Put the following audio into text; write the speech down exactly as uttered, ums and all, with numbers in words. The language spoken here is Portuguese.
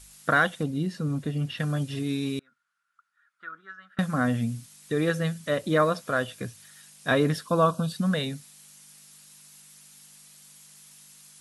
prática disso no que a gente chama de teorias da enfermagem, teorias de, é, e aulas práticas. Aí eles colocam isso no meio.